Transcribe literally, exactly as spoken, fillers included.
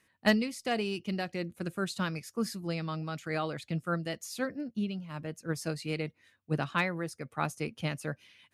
A new study conducted for the first time exclusively among Montrealers confirmed that certain eating habits are associated with a higher risk of prostate cancer.